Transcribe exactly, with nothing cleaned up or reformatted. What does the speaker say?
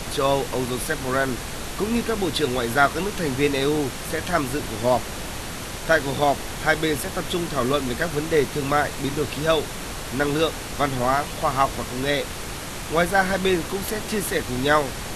châu Âu ông Josep Borrell cũng như các bộ trưởng ngoại giao các nước thành viên e u sẽ tham dự cuộc họp. Tại cuộc họp, hai bên sẽ tập trung thảo luận về các vấn đề thương mại, biến đổi khí hậu, năng lượng, văn hóa, khoa học và công nghệ. Ngoài ra, hai bên cũng sẽ chia sẻ cùng nhau